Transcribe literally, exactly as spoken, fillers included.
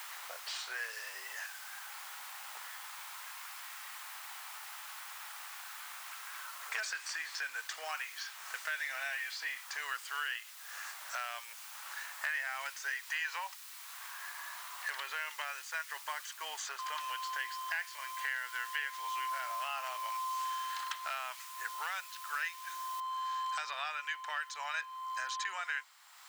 Let's see. I guess it seats in the twenties, depending on how you seat two or three. Um, anyhow, it's a diesel. It was owned by the Central Bucks School System, which takes excellent care of their vehicles. We've had a lot of them. Um, it runs great. Has a lot of new parts on it. Has two hundred